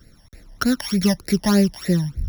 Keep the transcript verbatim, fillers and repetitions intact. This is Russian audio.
Как едят китайцы?